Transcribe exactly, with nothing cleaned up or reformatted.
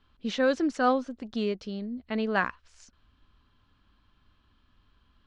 He shows himself at the guillotine, and he laughs.